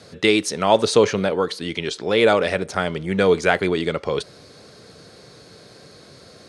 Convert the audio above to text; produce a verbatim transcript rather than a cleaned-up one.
dates and all the social networks that you can just lay it out ahead of time and you know exactly what you're going to post.